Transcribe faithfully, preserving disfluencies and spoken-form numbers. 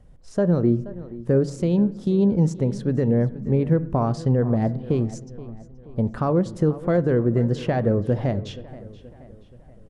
Suddenly, those same keen instincts within her made her pause in her mad haste, and cower still farther within the shadow of the hedge.